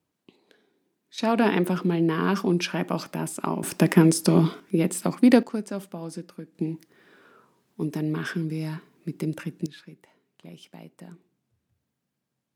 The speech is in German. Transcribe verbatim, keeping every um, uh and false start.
Schau da einfach mal nach und schreib auch das auf. Da kannst du jetzt auch wieder kurz auf Pause drücken und dann machen wir mit dem dritten Schritt gleich weiter.